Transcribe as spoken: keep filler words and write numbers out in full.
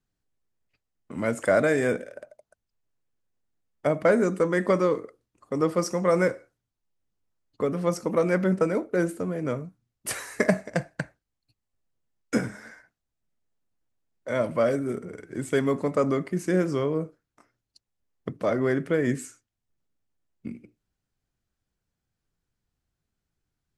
Mas, cara, é- rapaz, eu também, quando, quando eu fosse comprar, né? Quando eu fosse comprar, não ia perguntar nem o preço também, não. É, rapaz, isso aí meu contador que se resolva. Eu pago ele pra isso.